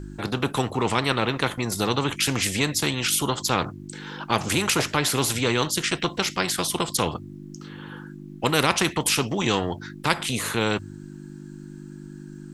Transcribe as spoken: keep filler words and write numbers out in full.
gdyby konkurowania na rynkach międzynarodowych czymś więcej niż surowcami. A większość państw rozwijających się to też państwa surowcowe. One raczej potrzebują takich